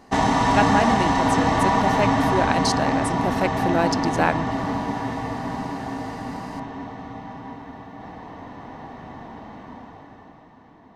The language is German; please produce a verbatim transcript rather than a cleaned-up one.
Gerade meine Meditationen sind perfekt für Einsteiger, sind perfekt für Leute, die sagen,